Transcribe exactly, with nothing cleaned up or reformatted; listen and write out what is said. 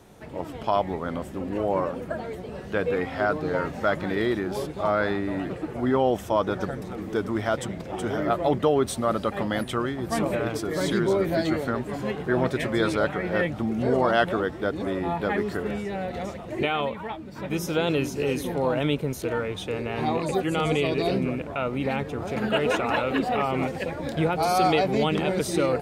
of Pablo and of the war that they had there back in the eighties, I we all thought that the, that we had to, to have, although it's not a documentary, it's a, it's a series of a feature film, we wanted to be as accurate, the more accurate that we that we could. Now, this event is is for Emmy consideration, and if you're nominated in uh, lead actor, which you have a great shot of, um, you have to submit one episode